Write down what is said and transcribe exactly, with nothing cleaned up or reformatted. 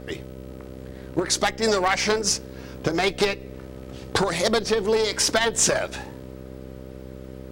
We're expecting the Russians to make it prohibitively expensive.